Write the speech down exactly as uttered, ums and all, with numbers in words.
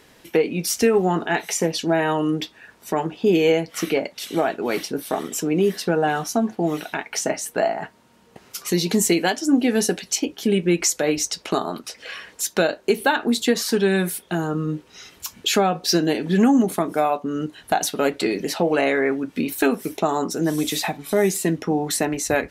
but you'd still want access round from here to get right the way to the front. So we need to allow some form of access there. So as you can see, that doesn't give us a particularly big space to plant. But if that was just sort of um, shrubs and it was a normal front garden, that's what I'd do. This whole area would be filled with plants, and then we just have a very simple semicircular